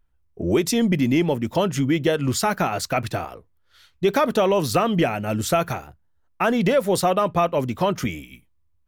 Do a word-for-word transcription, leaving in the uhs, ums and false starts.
Wetin be the name of the country wey get Lusaka as capital? The capital of Zambia na Lusaka, and e dey for southern part of the country.